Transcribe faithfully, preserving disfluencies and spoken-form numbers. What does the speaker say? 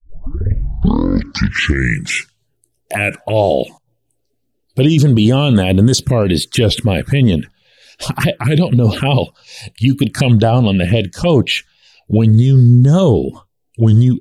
to change at all. But even beyond that, and this part is just my opinion, I, I don't know how you could come down on the head coach when you know, when you